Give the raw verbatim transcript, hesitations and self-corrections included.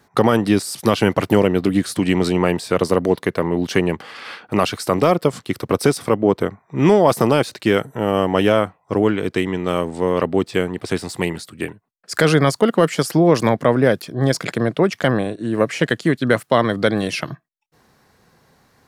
В команде с нашими партнерами других студий мы занимаемся разработкой там, и улучшением наших стандартов, каких-то процессов работы. Но основная все-таки э, моя роль — это именно в работе непосредственно с моими студиями. Скажи, насколько вообще сложно управлять несколькими точками и вообще какие у тебя планы в дальнейшем?